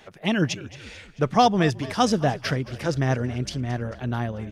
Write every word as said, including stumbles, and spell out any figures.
of energy. The problem is, because of that trait, because matter and antimatter annihilate